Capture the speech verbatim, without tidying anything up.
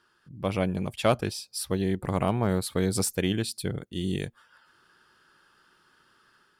бажання навчатись своєю програмою, своєю застарілістю і